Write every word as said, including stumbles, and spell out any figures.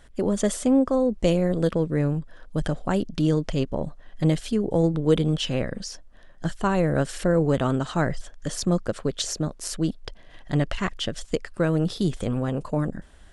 It was a single, bare little room with a white deal table and a few old wooden chairs, a fire of fir wood on the hearth, the smoke of which smelt sweet, and a patch of thick-growing heath in one corner.